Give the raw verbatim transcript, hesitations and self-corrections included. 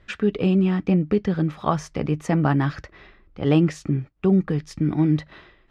spürt Enya den bitteren Frost der Dezembernacht, der längsten, dunkelsten und,